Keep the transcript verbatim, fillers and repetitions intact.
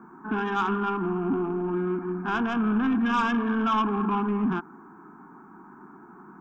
يعلمون ألم نجعل الأرض مهادا